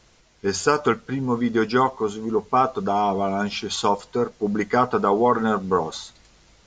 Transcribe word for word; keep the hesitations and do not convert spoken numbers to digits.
È stato il primo videogioco sviluppato da Avalanche Software pubblicato da Warner Bros.